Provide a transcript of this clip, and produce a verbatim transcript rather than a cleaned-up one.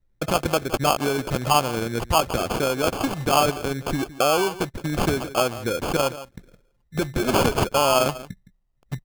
talk about this not really common in this podcast. So let's just dive into all of the pieces of this. So the business, uh,